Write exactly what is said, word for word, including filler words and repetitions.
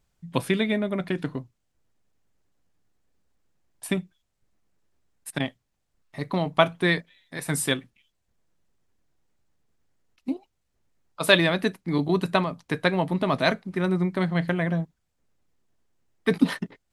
Posible que no conozcáis este juego. Sí, sí. Es como parte esencial. Sí. O sea, literalmente Goku te está, ma- te está como a punto de matar tirándote un Kamehameha en la cara.